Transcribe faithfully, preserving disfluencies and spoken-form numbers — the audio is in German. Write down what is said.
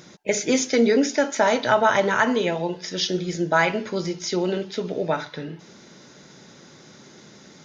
Es ist in jüngster Zeit aber eine Annäherung zwischen diesen beiden Positionen zu beobachten.